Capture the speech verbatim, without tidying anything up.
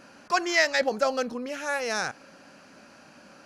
ก็เนี่ยไงผมจะเอาเงินคุณไม่ให้อ่ะ